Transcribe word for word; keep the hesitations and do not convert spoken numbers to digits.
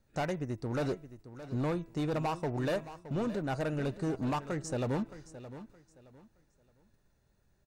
தடை விதித்துள்ளது. நோய் தீவிரமாக உள்ள மூன்று நகரங்களுக்கு மக்கள் செல்லவும்